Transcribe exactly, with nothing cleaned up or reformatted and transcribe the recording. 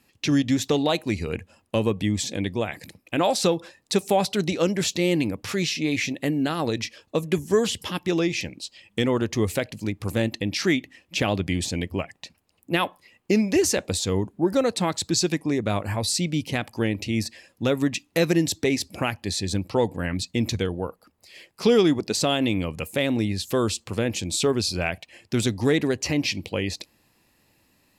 to reduce the likelihood of abuse and neglect, and also to foster the understanding, appreciation, and knowledge of diverse populations in order to effectively prevent and treat child abuse and neglect. Now, in this episode, we're going to talk specifically about how C B C A P grantees leverage evidence-based practices and programs into their work. Clearly, with the signing of the Families First Prevention Services Act, there's a greater attention placed